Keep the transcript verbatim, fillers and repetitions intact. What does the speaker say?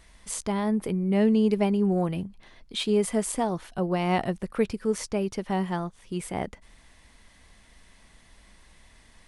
stands in no need of any warning. She is herself aware of the critical state of her health, he said.